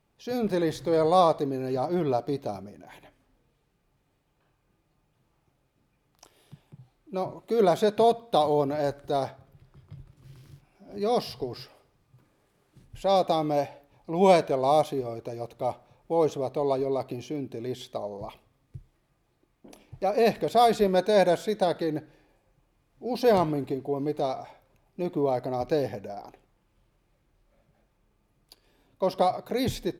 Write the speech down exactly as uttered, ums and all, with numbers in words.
Syntilistojen laatiminen ja ylläpitäminen. No kyllä se totta on, että joskus saatamme luetella asioita, jotka voisivat olla jollakin syntilistalla. Ja ehkä saisimme tehdä sitäkin useamminkin kuin mitä nykyaikana tehdään. Koska kristitty